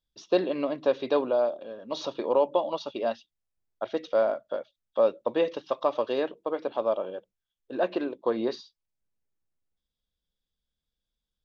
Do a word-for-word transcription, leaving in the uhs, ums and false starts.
ستيل انه انت في دوله نصها في اوروبا ونصها في اسيا، عرفت؟ ف... ف... فطبيعه الثقافه غير، طبيعه الحضاره غير. الاكل كويس.